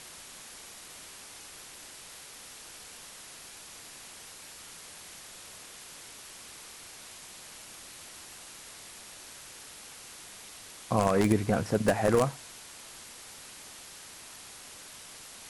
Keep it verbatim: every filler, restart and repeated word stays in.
اه يجري كده، تصدق حلوة.